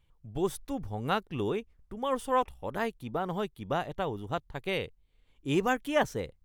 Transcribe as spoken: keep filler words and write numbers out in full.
বস্তু ভঙাক লৈ তোমাৰ ওচৰত সদায় কিবা নহয় কিবা এটা অজুহাত থাকে। এইবাৰ কি আছে?